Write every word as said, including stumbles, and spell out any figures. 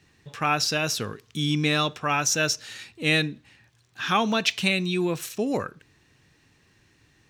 process or email process, and how much can you afford?